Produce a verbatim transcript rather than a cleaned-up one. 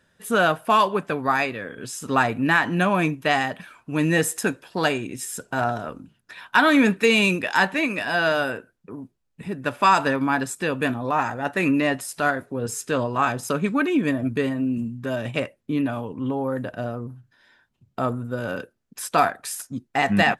It's a fault with the writers, like not knowing that when this took place. Um, I don't even think, I think uh, the father might have still been alive. I think Ned Stark was still alive, so he wouldn't even have been the head, you know, Lord of of the Starks at that